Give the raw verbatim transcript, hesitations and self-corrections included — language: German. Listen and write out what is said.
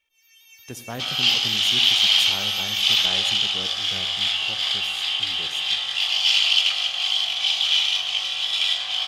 Des Weiteren organisierte sie zahlreiche Reisen bedeutender Importes im Westen.